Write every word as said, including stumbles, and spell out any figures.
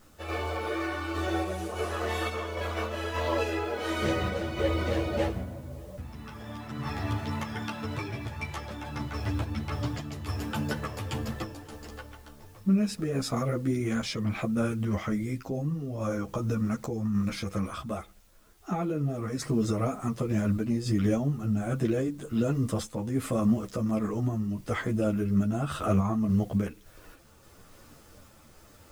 من إس بي إس عربي هاشم الحداد يحييكم ويقدم لكم نشرة الأخبار. أعلن رئيس الوزراء أنطوني ألبانيزي اليوم أن أديلايد لن تستضيف مؤتمر الأمم المتحدة للمناخ العام المقبل.